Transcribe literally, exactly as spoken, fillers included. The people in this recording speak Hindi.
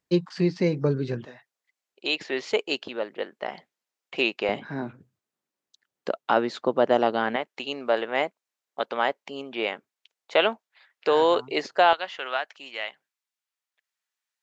एक स्विच से एक बल्ब ही जलता है। एक स्विच से एक ही बल्ब जलता है, ठीक है। हाँ। तो अब इसको पता लगाना है, तीन बल्ब हैं और तुम्हारे तीन जे हैं। चलो तो हाँ, हाँ। इसका अगर शुरुआत की जाए